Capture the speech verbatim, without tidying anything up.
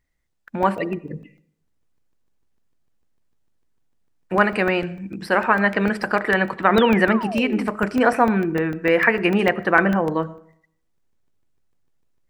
موافقة جدا. وانا كمان بصراحة، انا كمان افتكرت لان انا كنت بعمله من زمان كتير، انت فكرتيني اصلا ب- بحاجة جميلة كنت بعملها والله.